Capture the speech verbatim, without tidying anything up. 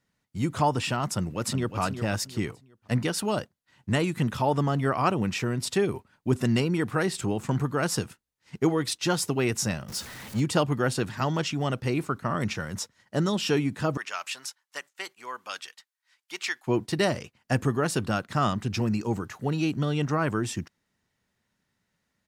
You call the shots on what's in your what's podcast in your, queue. And guess what? Now you can call them on your auto insurance too with the Name Your Price tool from Progressive. It works just the way it sounds. You tell Progressive how much you want to pay for car insurance, and they'll show you coverage options that fit your budget. Get your quote today at Progressive dot com to join the over twenty-eight million drivers who...